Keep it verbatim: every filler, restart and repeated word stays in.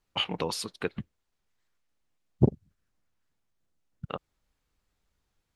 متوسط كده.